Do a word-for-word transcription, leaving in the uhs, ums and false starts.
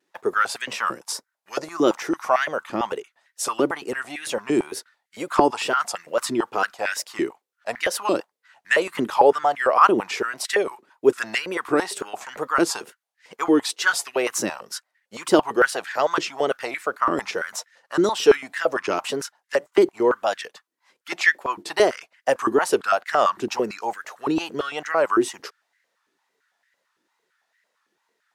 Progressive Insurance. Whether you love true crime or comedy, celebrity interviews or news, you call the shots on what's in your podcast queue. And guess what? Now you can call them on your auto insurance too with the Name Your Price tool from Progressive. It works just the way it sounds. You tell Progressive how much you want to pay for car insurance, and they'll show you coverage options that fit your budget. Get your quote today at Progressive dot com to join the over twenty-eight million drivers who... Tr-